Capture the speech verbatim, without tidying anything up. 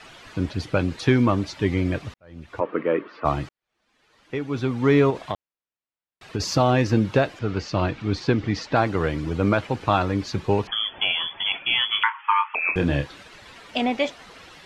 than to spend two months digging at the famed Coppergate site. It was a real eye. The size and depth of the site was simply staggering, with a metal piling supporting in it. In addition,